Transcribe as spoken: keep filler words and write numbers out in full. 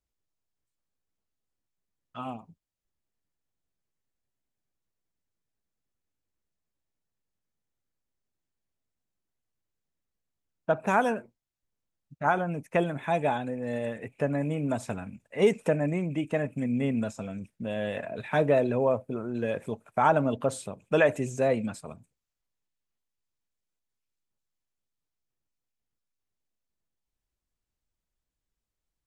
اه. طب تعالى، تعالى نتكلم حاجة عن آه، التنانين مثلا. ايه التنانين دي كانت منين مثلا؟ آه، الحاجة اللي هو في ال- في في عالم القصة طلعت ازاي مثلا؟